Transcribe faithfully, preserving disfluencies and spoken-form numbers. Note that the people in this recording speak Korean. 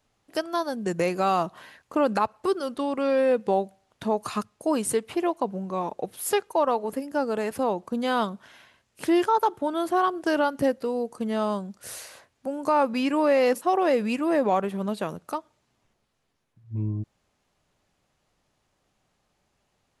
끝나는데 내가 그런 나쁜 의도를 뭐 더 갖고 있을 필요가 뭔가 없을 거라고 생각을 해서 그냥 길 가다 보는 사람들한테도 그냥 뭔가 위로의, 서로의 위로의 말을 전하지 않을까? 음,